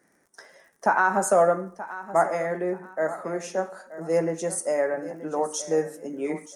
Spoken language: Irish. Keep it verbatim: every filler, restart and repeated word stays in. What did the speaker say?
Tá áthas orm mar airliú ar chúrseach Mhéilídeas Éireann Lortzlibh inniu.